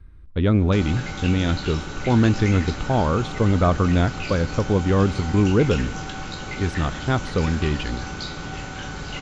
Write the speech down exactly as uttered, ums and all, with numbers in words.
A young lady, in the act of tormenting a guitar strung about her neck by a couple of yards of blue ribbon, is not half so engaging.